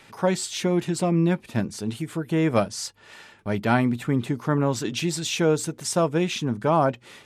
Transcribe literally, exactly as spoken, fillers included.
Christ showed his omnipotence, and he forgave us. By dying between two criminals, Jesus shows that the salvation of God